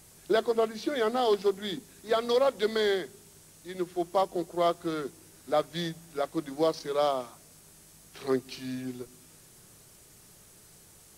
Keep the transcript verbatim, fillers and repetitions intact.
Les contradictions, il y en a aujourd'hui. Il y en aura demain. Il ne faut pas qu'on croie que la vie de la Côte d'Ivoire sera tranquille.